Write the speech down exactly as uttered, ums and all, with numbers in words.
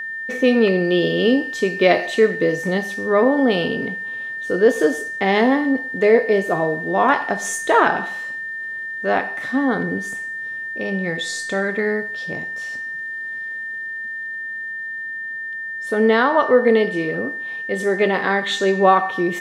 Everything you need to get your business rolling. So this is, and there is a lot of stuff that comes in your starter kit. So now what we're going to do is we're going to actually walk you